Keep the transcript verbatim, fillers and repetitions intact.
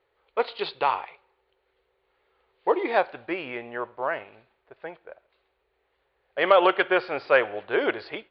Let's just die. Where do you have to be in your brain to think that? Now, you might look at this and say, well, dude, is he